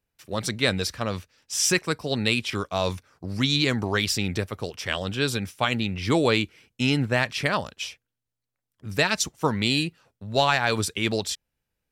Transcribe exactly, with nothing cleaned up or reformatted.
Once again, this kind of cyclical nature of re-embracing difficult challenges and finding joy in that challenge. That's, for me, why I was able to